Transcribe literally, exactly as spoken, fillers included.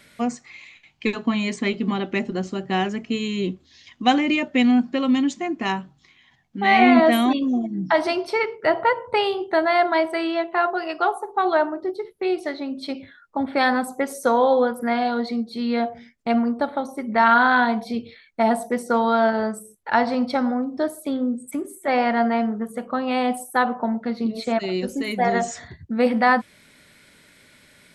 que eu conheço aí, que mora perto da sua casa, que valeria a pena pelo menos tentar, né? É, Então, assim, a gente até tenta, né? Mas aí acaba, igual você falou, é muito difícil a gente confiar nas pessoas, né? Hoje em dia é muita falsidade, é, as pessoas, a gente é muito assim, sincera, né? Você conhece, sabe como que a eu gente é sei, muito eu sei sincera, disso. verdadeira.